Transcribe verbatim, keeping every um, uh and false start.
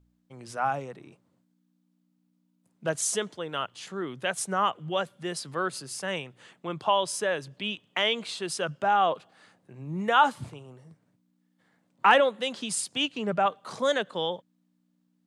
anxiety. That's simply not true. That's not what this verse is saying. When Paul says, be anxious about nothing, I don't think he's speaking about clinical